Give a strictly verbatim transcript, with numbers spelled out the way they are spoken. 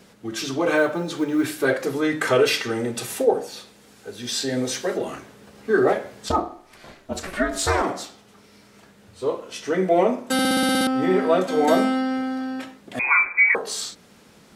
which is what happens when you effectively cut a string into fourths, as you see in the spread line. Here, right? So, let's compare the sounds. So, string one, unit length one, and fourths.